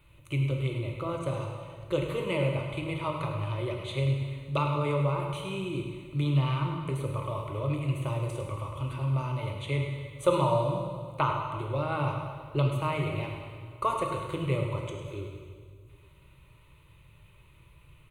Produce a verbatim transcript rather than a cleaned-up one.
กินตนเองเนี่ยก็จะเกิดขึ้นในระดับที่ไม่เท่ากันนะฮะอย่างเช่นบางอวัยวะที่มีน้ำเป็นส่วนประกอบหรือว่ามีเอนไซม์เป็นส่วนประกอบค่อนข้างมากเนี่ยอย่างเช่นสมองตับหรือว่าลำไส้อย่างเงี้ยก็จะเกิดขึ้นเร็วกว่าจุดอื่น